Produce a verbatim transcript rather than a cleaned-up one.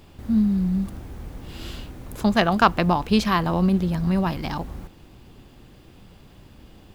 อืมสงสัยต้องกลับไปบอกพี่ชายแล้วว่าไม่เลี้ยงไม่ไหวแล้ว